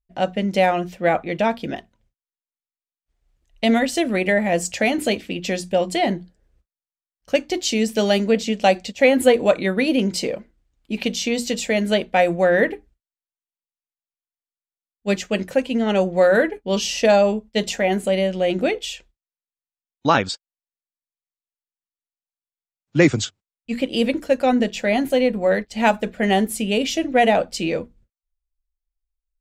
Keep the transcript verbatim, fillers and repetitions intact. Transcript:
up and down throughout your document. Immersive Reader has translate features built in. Click to choose the language you'd like to translate what you're reading to. You could choose to translate by word, which when clicking on a word will show the translated language. Lives. Levens. You could even click on the translated word to have the pronunciation read out to you.